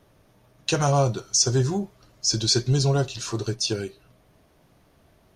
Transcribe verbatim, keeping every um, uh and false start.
Camarades, savez-vous, c'est de cette maison-là qu'il faudrait tirer.